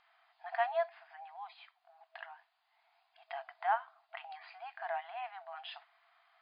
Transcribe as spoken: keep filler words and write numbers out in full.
Наконец занялось утро, и тогда принесли королеве Бланшеф